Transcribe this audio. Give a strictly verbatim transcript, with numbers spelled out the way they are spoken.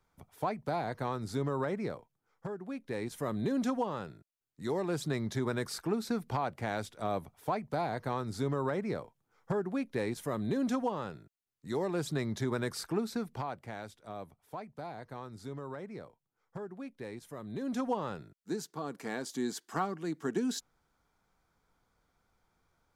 Fight Back on Zoomer Radio. Heard weekdays from noon to one. You're listening to an exclusive podcast of Fight Back on Zoomer Radio. Heard weekdays from noon to one. You're listening to an exclusive podcast of Fight Back on Zoomer Radio. Heard weekdays from noon to one. This podcast is proudly produced